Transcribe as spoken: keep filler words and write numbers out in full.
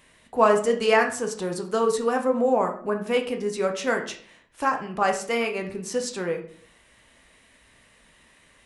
Quas did the ancestors of those who evermore, when vacant is your church, fatten by staying in consistory.